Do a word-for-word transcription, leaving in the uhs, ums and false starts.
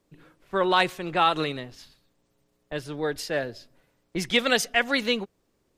for life and godliness, as the word says. He's given us everything